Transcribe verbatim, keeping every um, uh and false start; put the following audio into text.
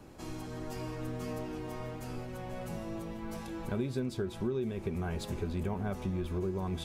Now these inserts really make it nice because you don't have to use really long